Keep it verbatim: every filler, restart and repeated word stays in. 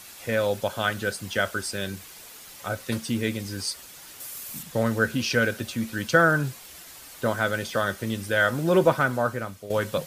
Hill behind Justin Jefferson. I think T. Higgins is going where he should at the two three turn. Don't have any strong opinions there. I'm a little behind market on Boyd, but